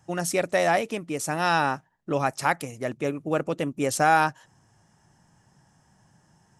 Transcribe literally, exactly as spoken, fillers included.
una cierta edad y que empiezan a los achaques, ya el, el cuerpo te empieza